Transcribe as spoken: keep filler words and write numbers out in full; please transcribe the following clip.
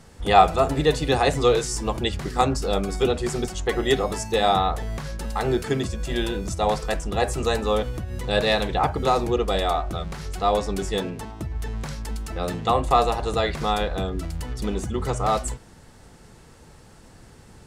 Ja, wie der Titel heißen soll, ist noch nicht bekannt. Ähm, es wird natürlich so ein bisschen spekuliert, ob es der angekündigte Titel Star Wars dreizehn dreizehn sein soll, äh, der ja dann wieder abgeblasen wurde, weil ja äh, Star Wars so ein bisschen ja, eine Downphase hatte, sage ich mal, ähm, zumindest LucasArts.